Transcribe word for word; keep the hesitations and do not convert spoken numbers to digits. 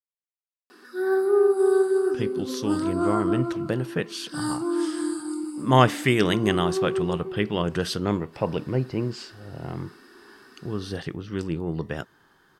People saw the environmental benefits. Uh, my feeling, and I spoke to a lot of people, I addressed a number of public meetings, um, was that it was really all about